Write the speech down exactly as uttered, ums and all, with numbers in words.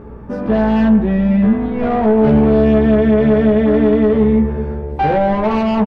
Stand in your way, for our